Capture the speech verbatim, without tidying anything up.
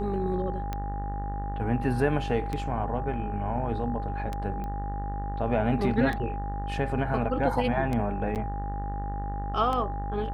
من الموضوع ده. طب انت ازاي ما شاركتيش مع الراجل ان هو يظبط الحتة دي؟ طب يعني انت ربنا دلوقتي شايف ان احنا فكرته نرجعهم فين. يعني ولا ايه؟ اه انا